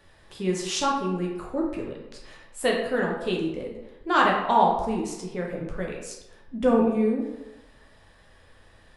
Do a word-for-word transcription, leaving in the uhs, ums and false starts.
"He is shockingly corpulent," said Colonel Katydid, not at all pleased to hear him praised. "Don't you?"